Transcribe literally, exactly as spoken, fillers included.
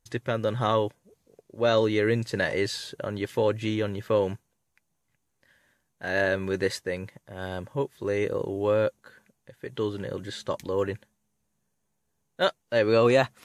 depend on how well your internet is on your four G on your phone. Um, with this thing, um, hopefully it'll work. If it doesn't, it'll just stop loading. Oh, there we go. Yeah,